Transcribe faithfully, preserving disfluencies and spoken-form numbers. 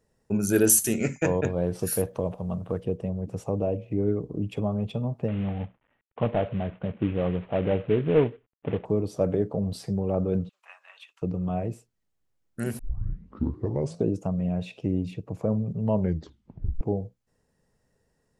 vamos dizer assim. Pô, velho, super top, mano, porque eu tenho muita saudade e eu, ultimamente eu não tenho contato mais com esses jogos, sabe? Às vezes eu procuro saber com um simulador de internet e tudo mais. E algumas coisas também, acho que, tipo, foi um um momento. Pô.